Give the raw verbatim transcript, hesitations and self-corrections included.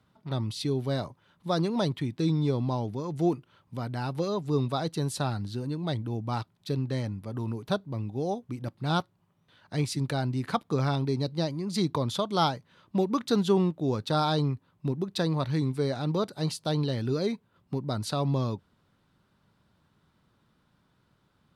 nằm siêu vẹo và những mảnh thủy tinh nhiều màu vỡ vụn và đá vỡ vương vãi trên sàn giữa những mảnh đồ bạc, chân đèn và đồ nội thất bằng gỗ bị đập nát. Anh Shinkan đi khắp cửa hàng để nhặt nhạnh những gì còn sót lại, một bức chân dung của cha anh, một bức tranh hoạt hình về Albert Einstein lẻ lưỡi, một bản sao mờ